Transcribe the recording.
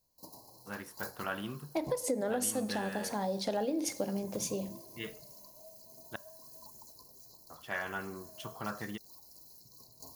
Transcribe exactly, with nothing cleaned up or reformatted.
rispetto alla Lind. E questa non l'ho La Lind assaggiata, è, sai, cioè la Lindt sicuramente sì. è- cioè, è una cioccolatteria